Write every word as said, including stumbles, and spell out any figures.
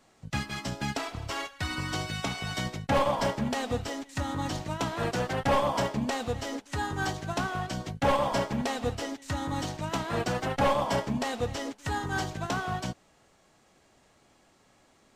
Never been so much fun. Never been so much fun. Never been so much fun. Never been so much fun.